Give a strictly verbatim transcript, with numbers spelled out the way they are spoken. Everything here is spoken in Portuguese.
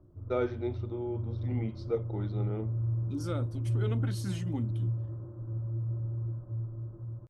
dentro do- dos limites da coisa, né? Exato. Tipo, eu não preciso de muito.